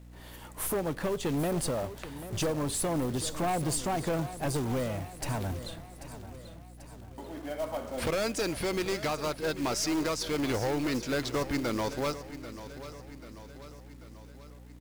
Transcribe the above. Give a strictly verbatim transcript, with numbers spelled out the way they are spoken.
Former coach and mentor Jomo Sono described the striker as a rare talent. Friends and family gathered at Masinga's family home in Klerksdorp in the northwest.